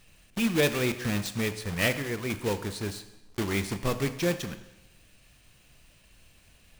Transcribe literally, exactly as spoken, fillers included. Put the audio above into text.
He readily transmits and accurately focuses to raise the public judgment.